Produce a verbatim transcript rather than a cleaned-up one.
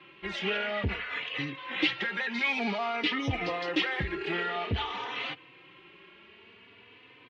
It's real. Get that new mind, blue mind, ready to clear up.